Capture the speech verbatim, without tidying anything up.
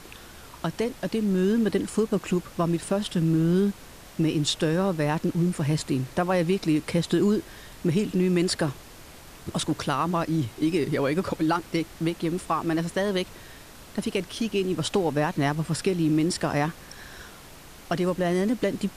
Og, den, og det møde med den fodboldklub var mit første møde med en større verden uden for Hadsten. Der var jeg virkelig kastet ud med helt nye mennesker og skulle klare mig i, ikke, jeg var ikke kommet langt væk hjemmefra, men altså stadigvæk, der fik jeg et kig ind i, hvor stor verden er, hvor forskellige mennesker er. Og det var blandt andet blandt de